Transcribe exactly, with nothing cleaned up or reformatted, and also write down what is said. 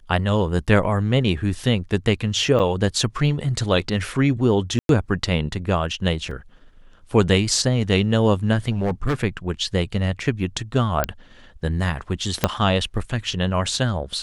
I know that there are many who think that they can show that supreme intellect and free will do appertain to God's nature, for they say they know of nothing more perfect which they can attribute to God than that which is the highest perfection in ourselves.